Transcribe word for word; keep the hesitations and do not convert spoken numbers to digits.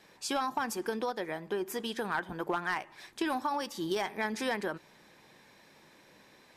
希望唤起更多的人对自闭症儿童的关爱。这种换位体验让志愿者